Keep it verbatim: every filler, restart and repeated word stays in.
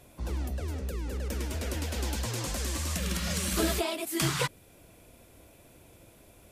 この手で